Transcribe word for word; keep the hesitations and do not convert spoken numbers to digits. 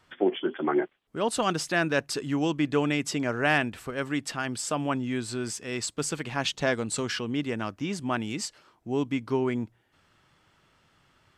fortunate among us. We also understand that you will be donating a rand for every time someone uses a specific hashtag on social media. Now, these monies will be going